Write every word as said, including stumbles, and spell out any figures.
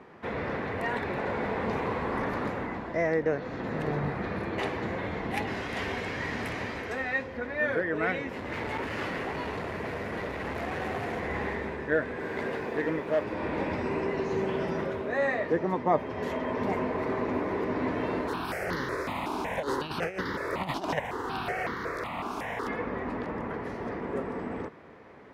Hey, how you doing? Ed, come here, Bigger, please. Man. Here, take him a puff. Ed. Take him a puff.